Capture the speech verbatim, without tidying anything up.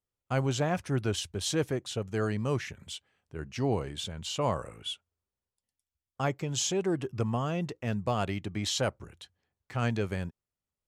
I was after the specifics of their emotions, their joys and sorrows. I considered the mind and body to be separate, kind of an